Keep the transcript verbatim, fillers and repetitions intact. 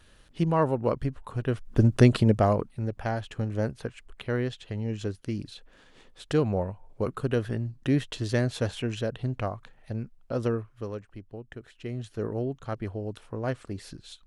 He marveled what people could have been thinking about in the past to invent such precarious tenures as these. Still more, what could have induced his ancestors at Hintock and other village people to exchange their old copyholds for life leases.